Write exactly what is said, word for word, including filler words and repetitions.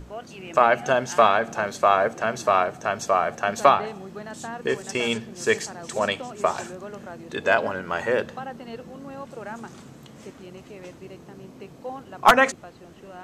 five times five times five times five times five times five. fifteen, six, twenty-five. Did that one in my head. Our next